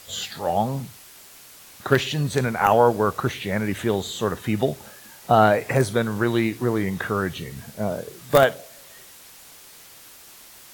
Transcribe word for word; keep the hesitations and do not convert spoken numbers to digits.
strong Christians in an hour where Christianity feels sort of feeble uh, has been really, really encouraging. Uh, but